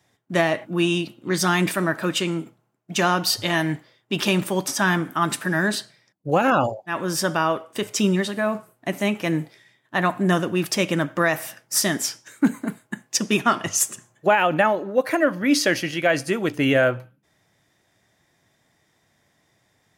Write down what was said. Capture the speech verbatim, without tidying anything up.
that we resigned from our coaching jobs and became full-time entrepreneurs. Wow. That was about fifteen years ago, I think. And I don't know that we've taken a breath since, to be honest. Wow. Now, what kind of research did you guys do with the... Uh...